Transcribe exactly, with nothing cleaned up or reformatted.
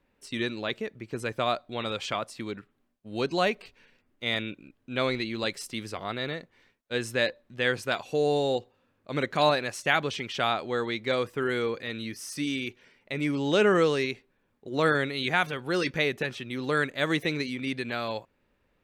you didn't like it, because I thought one of the shots you would would like, and knowing that you like Steve Zahn in it, is that there's that whole, I'm going to call it an establishing shot, where we go through and you see, and you literally learn, and you have to really pay attention, you learn everything that you need to know